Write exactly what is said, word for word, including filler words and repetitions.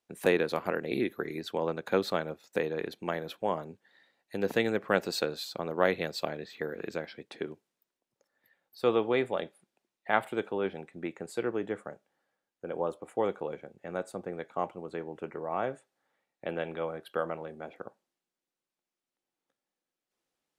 and theta is one hundred eighty degrees, well then the cosine of theta is minus one, and the thing in the parenthesis on the right hand side is here is actually two. So the wavelength after the collision can be considerably different than it was before the collision, and that's something that Compton was able to derive and then go and experimentally measure.